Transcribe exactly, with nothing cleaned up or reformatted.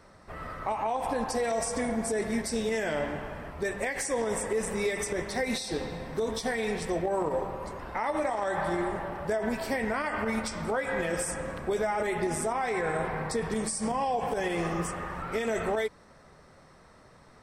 I often tell students at U T M that excellence is the expectation. Go change the world. I would argue that we cannot reach greatness without a desire to do small things in a great